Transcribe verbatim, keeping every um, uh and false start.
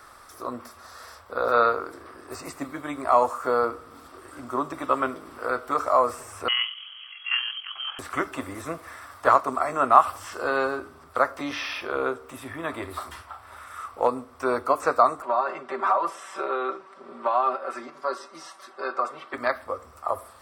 Und äh, es ist im Übrigen auch äh, im Grunde genommen äh, durchaus äh, das Glück gewesen. Der hat um ein Uhr nachts äh, praktisch äh, diese Hühner gerissen. Und äh, Gott sei Dank war in dem Haus, äh, war, also jedenfalls ist äh, das nicht bemerkt worden. Auf